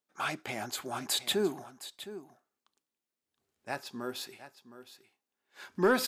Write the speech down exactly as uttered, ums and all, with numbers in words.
My pants once too. That's mercy. That's mercy. Mercy